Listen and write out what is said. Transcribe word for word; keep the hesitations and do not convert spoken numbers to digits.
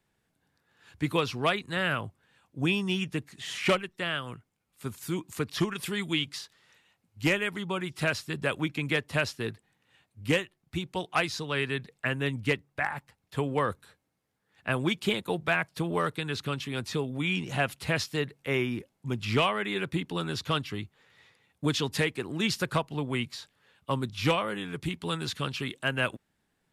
Because right now, we need to shut it down for th- for two to three weeks, get everybody tested that we can get tested, get people isolated, and then get back to work. And we can't go back to work in this country until we have tested a majority of the people in this country, which will take at least a couple of weeks, a majority of the people in this country, and that